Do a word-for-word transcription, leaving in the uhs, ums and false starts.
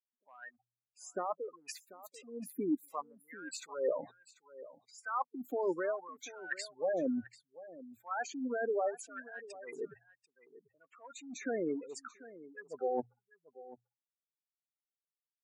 Stop at least fifteen feet from the nearest rail. Stop before railroad tracks when, when flashing red lights are activated. An approaching train is clearly visible.